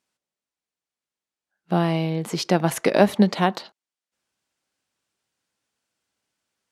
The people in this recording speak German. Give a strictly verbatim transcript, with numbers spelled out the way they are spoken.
weil sich da was geöffnet hat.